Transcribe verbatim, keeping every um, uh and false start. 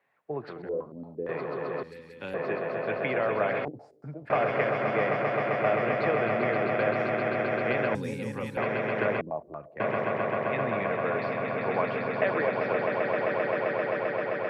We'll explore one day uh, to, to defeat our rivals in the podcasting game. Uh, but until then, we are the best and only independent Dragon Ball podcast in the universe. For watching every episode.